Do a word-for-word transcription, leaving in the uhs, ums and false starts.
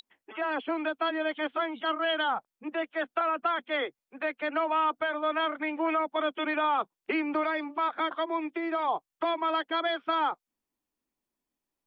Ya es un detalle de que está en carrera, de que está al ataque, de que no va a perdonar ninguna oportunidad. Indurain baja como un tiro, toma la cabeza.